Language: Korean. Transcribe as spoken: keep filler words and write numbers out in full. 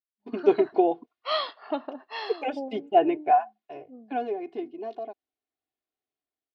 놀고 그럴 수도 어. 있지 않을까. 네. 음. 그런 생각이 들긴 하더라